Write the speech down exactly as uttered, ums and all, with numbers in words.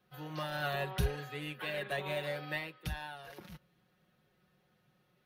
Fumar, tú sí que te quieres mezclar.